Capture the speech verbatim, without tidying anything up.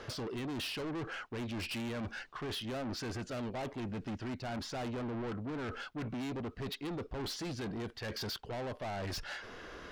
in his shoulder. Rangers G M Chris Young says it's unlikely that the three-time Cy Young Award winner would be able to pitch in the postseason if Texas qualifies.